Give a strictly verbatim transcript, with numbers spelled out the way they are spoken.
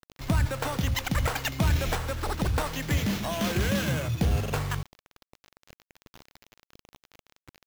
Rock the funky, rock the, the, the funky beat. Oh yeah.